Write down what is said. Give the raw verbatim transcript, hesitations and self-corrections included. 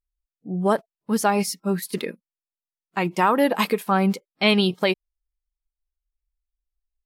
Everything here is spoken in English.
What was I supposed to do? I doubted I could find any place